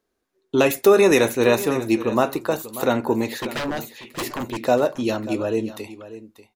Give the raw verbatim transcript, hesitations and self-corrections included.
La historia de las relaciones diplomáticas franco-mexicanas es complicada y ambivalente.